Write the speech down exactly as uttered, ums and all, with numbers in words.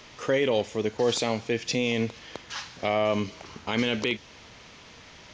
cradle for the Core Sound fifteen. Um, I'm in a big